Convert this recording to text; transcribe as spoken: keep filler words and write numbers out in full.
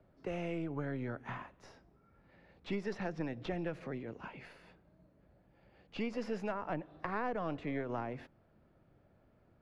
Stay where you're at. Jesus has an agenda for your life. Jesus is not an add-on to your life.